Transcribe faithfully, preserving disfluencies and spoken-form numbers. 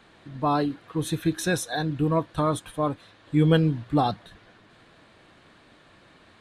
by crucifixes and do not thirst for human blood.